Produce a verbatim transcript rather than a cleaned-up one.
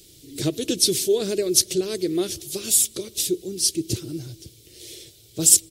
Kapitel zuvor hat er uns klar gemacht, was Gott für uns getan hat. Was